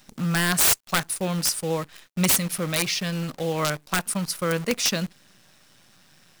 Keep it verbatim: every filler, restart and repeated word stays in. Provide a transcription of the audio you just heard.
mass platforms for misinformation or platforms for addiction,